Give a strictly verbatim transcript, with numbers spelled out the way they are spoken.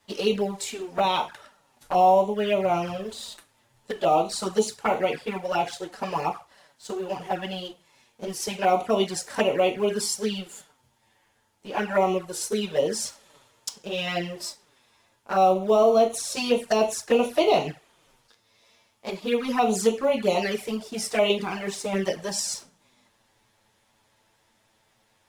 be able to wrap all the way around the dog. So this part right here will actually come off, so we won't have any insignia. I'll probably just cut it right where the sleeve, the underarm of the sleeve is. And, uh, well, let's see if that's going to fit in. And here we have Zipper again. I think he's starting to understand that this